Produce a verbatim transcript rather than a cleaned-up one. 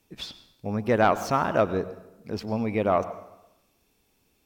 When we get outside of it, is when we get out